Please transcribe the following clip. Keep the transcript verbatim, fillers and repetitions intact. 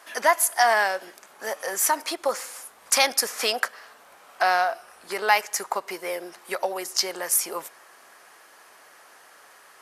That's uh, some people tend to think uh, you like to copy them. You're always jealous of.